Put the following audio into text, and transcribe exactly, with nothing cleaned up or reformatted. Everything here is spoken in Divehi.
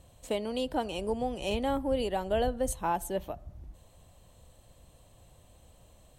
ފެނުނީކަން އެނގުމުން އޭނާ ހުރީ ރަނގަޅަށްވެސް ހާސްވެފަ